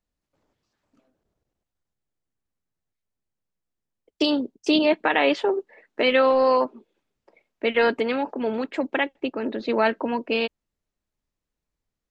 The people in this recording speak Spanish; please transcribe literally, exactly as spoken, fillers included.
Sí, sí, es para eso, pero, pero tenemos como mucho práctico, entonces igual como que